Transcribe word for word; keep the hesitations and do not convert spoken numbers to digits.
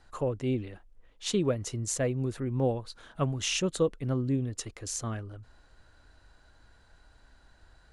Cordelia. She went insane with remorse and was shut up in a lunatic asylum.